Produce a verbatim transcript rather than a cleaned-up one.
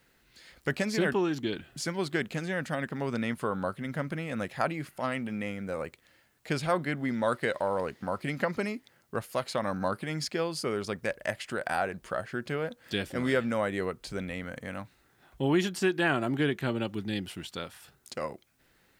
But Kenzie Simple are, is good. Simple is good. Kenzie are trying to come up with a name for our marketing company. And like, how do you find a name that like, because how good we market our like marketing company reflects on our marketing skills. So there's like that extra added pressure to it. Definitely. And we have no idea what to name it, you know? Well, we should sit down. I'm good at coming up with names for stuff. Dope.